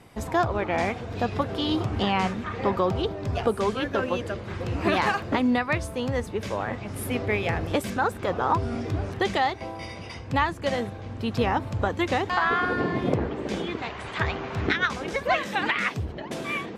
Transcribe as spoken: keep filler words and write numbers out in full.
Jessica ordered tteokbokki and bulgogi. Yes. Bulgogi, bulgogi tteokbokki. Yeah, I've never seen this before. It's super yummy. It smells good though. Mm-hmm. They're good. Not as good as D T F, but they're good. Bye. See you next time. Ow, we just like smashed.